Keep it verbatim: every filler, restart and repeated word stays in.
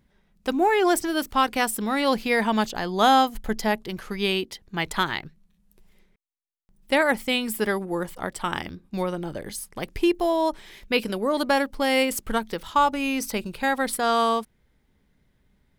The more you listen to this podcast, the more you'll hear how much I love, protect, and create my time. There are things that are worth our time more than others, like people, making the world a better place, productive hobbies, taking care of ourselves.